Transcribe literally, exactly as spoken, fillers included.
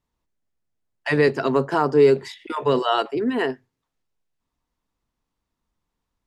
Evet, avokado yakışıyor balığa, değil mi?